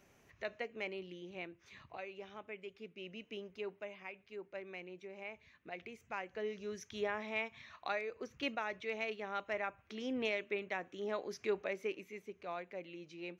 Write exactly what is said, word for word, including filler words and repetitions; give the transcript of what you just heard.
तब तक मैंने ली है। और यहाँ पर देखिए बेबी पिंक के ऊपर हेड के ऊपर मैंने जो है मल्टी स्पार्कल यूज़ किया है। और उसके बाद जो है यहाँ पर आप क्लीन नेयर पेंट आती हैं उसके ऊपर से इसे सिक्योर कर लीजिए।